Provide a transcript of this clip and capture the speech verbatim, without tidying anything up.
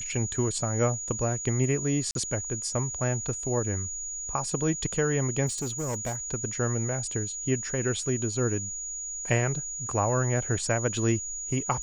questioned Tuosaga, the Black immediately suspected some plan to thwart him, possibly to carry him against his will back to the German masters he had traitorously deserted, and, glowering at her savagely, he